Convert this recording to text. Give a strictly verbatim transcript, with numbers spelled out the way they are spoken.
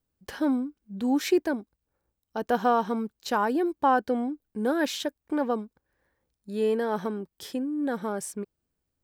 दुग्धं दूषितम्, अतः अहं चायं पातुं न अशक्नवम्, येन अहं खिन्नः अस्मि।